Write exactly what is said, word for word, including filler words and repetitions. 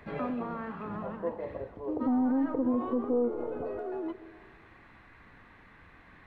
on my heart.